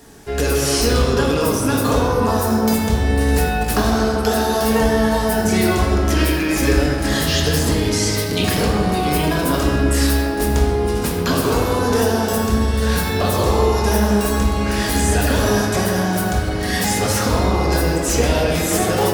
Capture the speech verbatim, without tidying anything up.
Да все давно знакомо, а по радио твердят, что здесь никто не виноват. Погода, погода, с заката, с восхода тянется.